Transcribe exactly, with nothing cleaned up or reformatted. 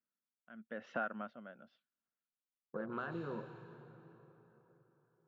a empezar más o menos? Pues Mario,